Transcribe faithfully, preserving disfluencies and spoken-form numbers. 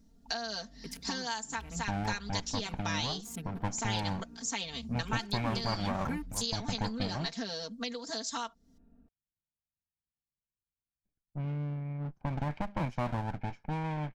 เออเธอสับสับตำกระเทียมไปใส่น้ำใส่น้ำมันนิดนึงเจียวให้เหลืองๆนะเธอไม่รู้เธอชอบอืม Pondré que pensar, porque es que